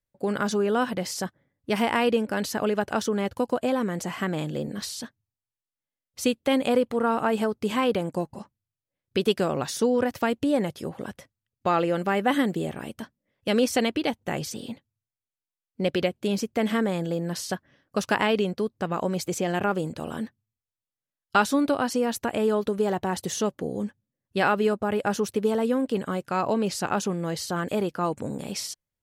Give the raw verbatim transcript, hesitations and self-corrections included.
kun asui Lahdessa ja he äidin kanssa olivat asuneet koko elämänsä Hämeenlinnassa. Sitten eripuraa aiheutti häiden koko. Pitikö olla suuret vai pienet juhlat, paljon vai vähän vieraita, ja missä ne pidettäisiin? Ne pidettiin sitten Hämeenlinnassa, koska äidin tuttava omisti siellä ravintolan. Asuntoasiasta ei oltu vielä päästy sopuun, ja aviopari asusti vielä jonkin aikaa omissa asunnoissaan eri kaupungeissa.